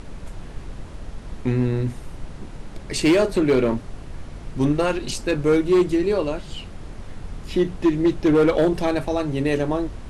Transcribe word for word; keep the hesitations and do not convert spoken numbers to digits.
Hmm, şeyi hatırlıyorum. Bunlar işte bölgeye geliyorlar. Hittir mittir böyle on tane falan yeni eleman